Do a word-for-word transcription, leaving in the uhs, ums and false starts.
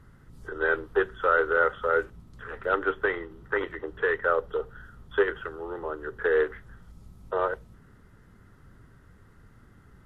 and then bit size, app size. I'm just thinking things you can take out to save some room on your page. Uh,